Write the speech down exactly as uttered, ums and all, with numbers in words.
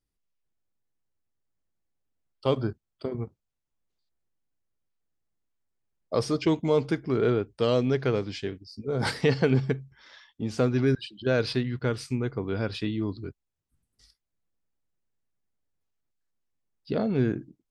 Tabii, tabii. Aslında çok mantıklı. Evet. Daha ne kadar düşebilirsin, değil mi? Yani insan dibe düşünce her şey yukarısında kalıyor. Her şey iyi oluyor. Yani